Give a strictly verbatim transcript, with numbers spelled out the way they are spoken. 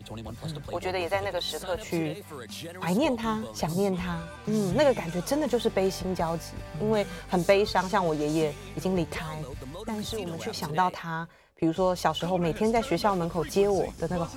我觉得也在那个时刻去怀念他，想念他，嗯，那个感觉真的就是悲心交集，因为很悲伤，像我爷爷已经离开，但是我们却想到他，比如说小时候每天在学校门口接我的那个